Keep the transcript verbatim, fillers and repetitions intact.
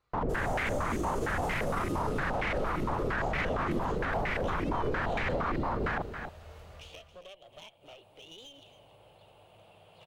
Whatever that may be.